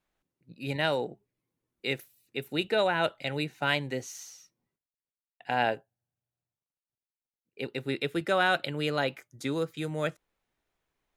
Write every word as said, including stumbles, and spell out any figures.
you know, if if we go out and we find this, uh, if, if we if we go out and we like do a few more. Th-